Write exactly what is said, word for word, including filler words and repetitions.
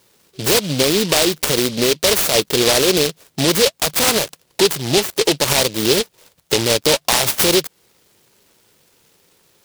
जब नई बाइक खरीदने पर साइकिल वाले ने मुझे अचानक कुछ मुफ्त उपहार दिए तो मैं तो आश्चर्य